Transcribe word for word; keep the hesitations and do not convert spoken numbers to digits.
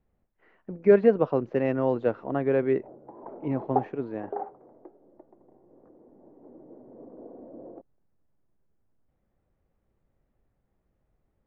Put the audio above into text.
Göreceğiz bakalım seneye ne olacak. Ona göre bir yine konuşuruz yani.